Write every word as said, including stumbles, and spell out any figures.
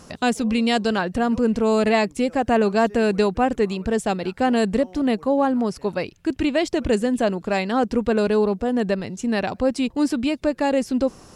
a subliniat Donald Trump într-o reacție catalogată de o parte din presa americană drept un ecou al Moscovei. Cât privește prezența în Ucraina a trupelor europene de menținere a păcii, un subiect pe care sunt